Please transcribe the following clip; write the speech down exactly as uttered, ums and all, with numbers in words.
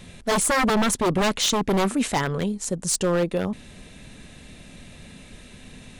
"They say there must be a black sheep in every family," said the Story Girl.